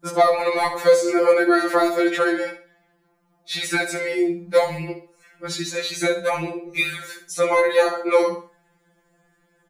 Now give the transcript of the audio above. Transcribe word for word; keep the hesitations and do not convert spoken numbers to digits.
That's why one of my professors in undergrad fight for the training. She said to me, don't, what she said, she said, don't give somebody out, no.